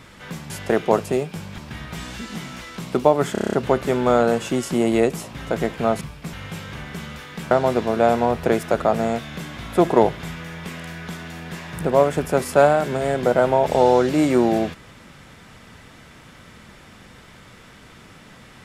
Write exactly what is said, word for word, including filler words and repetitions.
Три порції. Добавивши потім шість яєць, так як у нас додаємо три стакани цукру. Добавивши це все, ми беремо олію.